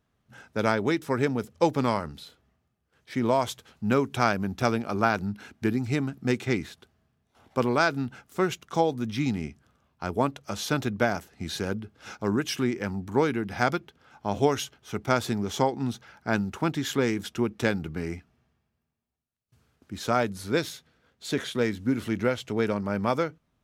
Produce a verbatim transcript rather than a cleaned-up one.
that I wait for him with open arms." She lost no time in telling Aladdin, bidding him make haste. But Aladdin first called the genie. "I want a scented bath," he said, "a richly embroidered habit, a horse surpassing the Sultan's, and twenty slaves to attend me. Besides this, six slaves beautifully dressed to wait on my mother,